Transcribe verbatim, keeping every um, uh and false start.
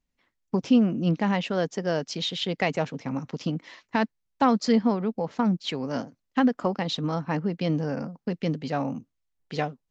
普汀，你刚才说的这个其实是盖浇薯条嘛？普汀，它到最后如果放久了，它的口感什么还会变得会变得比较比较